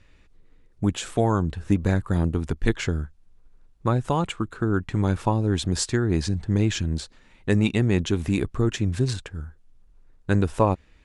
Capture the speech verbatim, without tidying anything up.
which formed the background of the picture, my thoughts recurred to my father's mysterious intimations and the image of the approaching visitor, and the thought